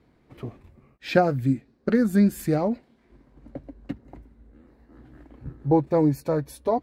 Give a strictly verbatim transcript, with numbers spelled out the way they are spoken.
chave presencial, botão Start Stop,